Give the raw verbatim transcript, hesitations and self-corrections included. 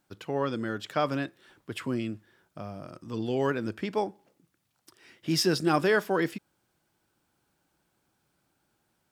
the Torah, the marriage covenant between uh, the Lord and the people. He says, now therefore, if you